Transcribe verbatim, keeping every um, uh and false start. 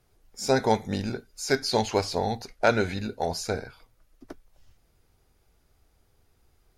cinquante mille sept cent soixante Anneville-en-Saire